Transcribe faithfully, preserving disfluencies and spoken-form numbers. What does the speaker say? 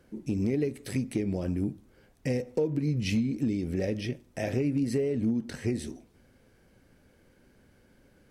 In électrique et moineau est obligé les villages à réviser l'autre réseau.